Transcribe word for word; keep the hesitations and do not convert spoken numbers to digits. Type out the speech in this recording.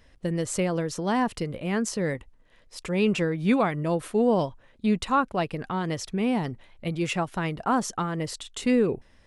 Then the sailors laughed and answered, "Stranger, you are no fool. You talk like an honest man, and you shall find us honest too.